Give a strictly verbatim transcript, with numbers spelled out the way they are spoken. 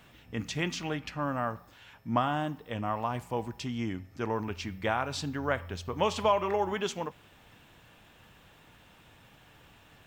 intentionally turn our mind and our life over to you. Dear Lord, let you guide us and direct us. But most of all, dear Lord, we just want to